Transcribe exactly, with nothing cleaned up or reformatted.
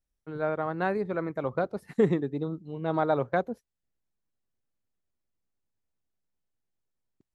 No le ladraba a nadie, solamente a los gatos. Le tiene un- una mala a los gatos.